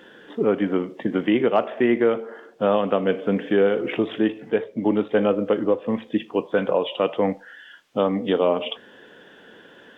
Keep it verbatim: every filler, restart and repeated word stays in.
äh, diese, diese Wege, Radwege. Äh, und damit sind wir Schlusslicht. Die besten Bundesländer sind bei über fünfzig Prozent Ausstattung ähm, ihrer